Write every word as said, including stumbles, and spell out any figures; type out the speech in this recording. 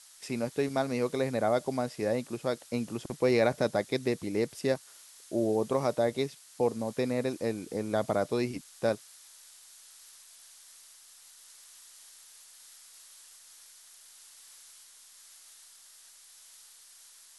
si no estoy mal, me dijo que le generaba como ansiedad, incluso, a- e incluso puede llegar hasta ataques de epilepsia u otros ataques por no tener el, el- el aparato digital.